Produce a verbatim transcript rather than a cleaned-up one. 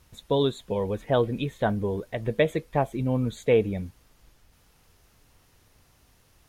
Boluspor was held in Istanbul at the Beşiktaş İnönü Stadium.